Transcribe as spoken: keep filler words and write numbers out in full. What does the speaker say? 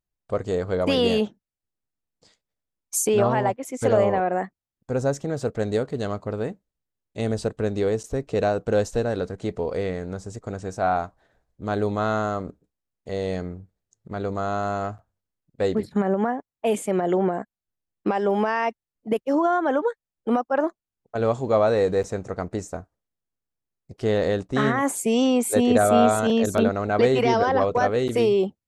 porque juega muy bien. Sí, sí, ojalá No, que sí se lo den, la pero, verdad. pero ¿sabes qué me sorprendió? Que ya me acordé. Eh, me sorprendió este, que era, pero este era del otro equipo. Eh, no sé si conoces a Maluma, em, Maluma Baby. Pues Maluma, ese Maluma. Maluma, ¿de qué jugaba Maluma? No me acuerdo. Maluma jugaba de, de centrocampista. Que el team Ah, sí, le sí, sí, tiraba sí, el sí. balón a una Le baby, tiraba a luego a las otra cuatro, baby. sí.